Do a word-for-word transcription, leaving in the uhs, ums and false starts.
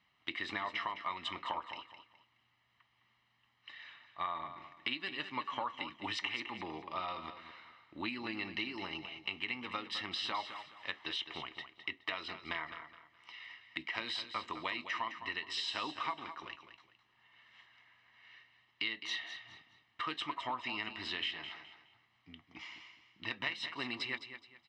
because now Trump owns McCarthy. Uh, even if McCarthy was capable of wheeling and dealing and getting the votes himself at this point, it doesn't matter. Because of the way Trump did it so publicly, it puts McCarthy in a position that basically means he has